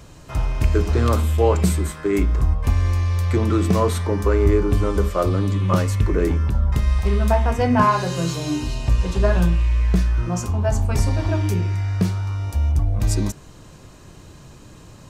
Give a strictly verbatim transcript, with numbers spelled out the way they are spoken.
Eu tenho a forte suspeita que um dos nossos companheiros anda falando demais por aí. Ele não vai fazer nada com a gente, eu te garanto. Nossa conversa foi super tranquila. Você não